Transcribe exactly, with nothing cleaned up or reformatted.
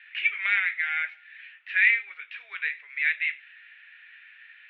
Keep in mind, guys, today was a tour day for me. I did